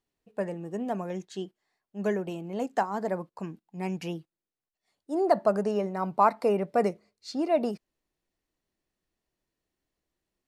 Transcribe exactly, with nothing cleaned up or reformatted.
கேட்பதில் மிகுந்த மகிழ்ச்சி. உங்களுடைய நிலைத்த ஆதரவுக்கும் நன்றி. இந்த பகுதியில் நாம் பார்க்க இருப்பது ஷீரடி